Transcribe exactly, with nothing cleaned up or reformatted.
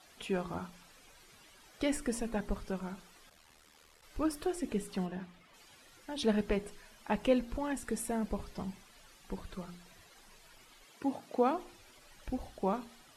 tu auras? Qu'est-ce que ça t'apportera? Pose-toi ces questions-là. Je le répète, à quel point est-ce que c'est important pour toi? Pourquoi, pourquoi